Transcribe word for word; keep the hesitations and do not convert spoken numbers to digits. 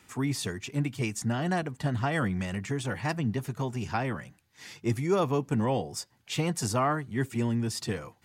Research indicates nine out of ten hiring managers are having difficulty hiring. If you have open roles, chances are you're feeling this too.